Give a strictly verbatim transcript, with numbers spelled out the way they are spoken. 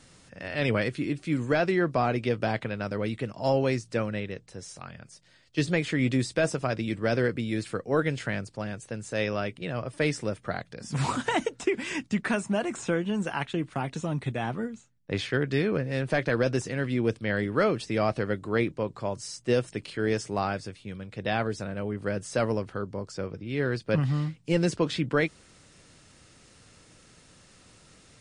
Anyway, if you if you'd rather your body give back in another way, you can always donate it to science. Just make sure you do specify that you'd rather it be used for organ transplants than, say, like, you know, a facelift practice. What? Do, do cosmetic surgeons actually practice on cadavers? They sure do. And in fact, I read this interview with Mary Roach, the author of a great book called Stiff, The Curious Lives of Human Cadavers. And I know we've read several of her books over the years, but mm-hmm. in this book, she breaks